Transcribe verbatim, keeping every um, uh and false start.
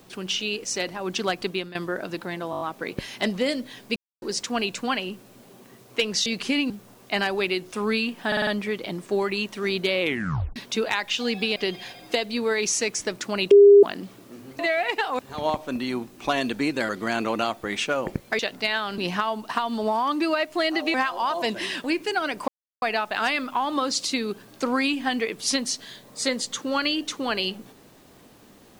when she said, how would you like to be a member of the Grand Ole Opry? And then, because it was twenty twenty, things, are you kidding? And I waited three hundred forty-three days to actually be at February sixth of twenty twenty-one. There, how often do you plan to be there, a Grand Ole Opry show? Are shut down. How how long do I plan to be? How, how often? often? We've been on it quite, quite often. I am almost to three hundred since since twenty twenty.